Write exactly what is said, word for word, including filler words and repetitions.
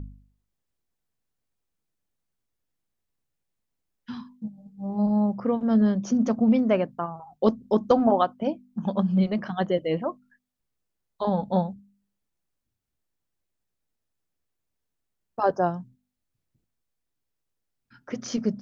어, 그러면은 진짜 고민되겠다. 어, 어떤 거 같아? 언니는 강아지에 대해서? 어, 어, 맞아. 그치, 그치.